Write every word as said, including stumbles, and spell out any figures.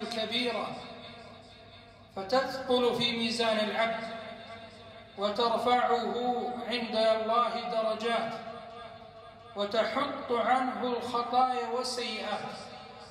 كبيرة فتثقل في ميزان العبد وترفعه عند الله درجات وتحط عنه الخطايا والسيئات.